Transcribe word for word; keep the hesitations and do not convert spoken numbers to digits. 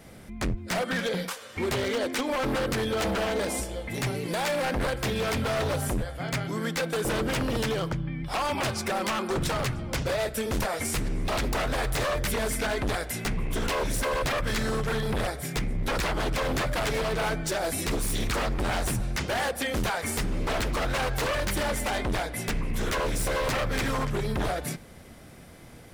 Every day, we dey hear two hundred million dollars, nine hundred million dollars. We will get a seven million. How much can man go chop? Betting tax, don't collect eight years like that. Today you say, baby, you bring that. Talk about don't make I hear that jazz. You see cutlass. Betting tax, don't collect eight years like that. Today you say, baby, you bring that.